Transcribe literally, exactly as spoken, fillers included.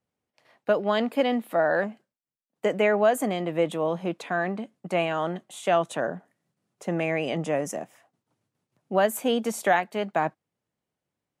But one could infer that there was an individual who turned down shelter to Mary and Joseph. Was he distracted by